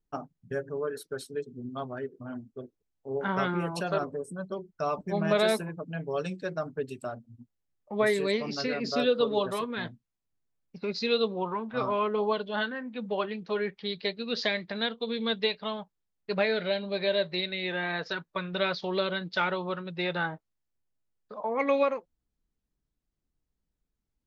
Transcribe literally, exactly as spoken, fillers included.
हाँ, death over specialist Bumrah भाई मैं मतलब वो काफी हाँ अच्छा रहा सर, था, उसने तो काफी मैचेस बुमराह सिर्फ अपने बॉलिंग के दम पे जिता दिए। इस वही चीज वही को हम इसी नजरअंदाज इसीलिए तो थोड़ी बोल कर रहा हूँ सकते मैं। हैं। तो इसीलिए तो बोल रहा हूँ कि हाँ ऑल ओवर जो है ना, इनकी बॉलिंग थोड़ी ठीक है, क्योंकि सेंटनर को भी मैं देख रहा हूँ कि भाई वो रन वगैरह दे नहीं रहा है, सब पंद्रह सोलह रन चार ओवर में दे रहा है। तो ऑल ओवर